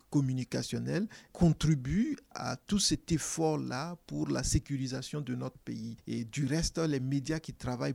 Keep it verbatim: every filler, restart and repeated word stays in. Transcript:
communicationnelle contribue à tout cet effort-là pour la sécurisation de notre pays. Et du reste, les médias qui travaillent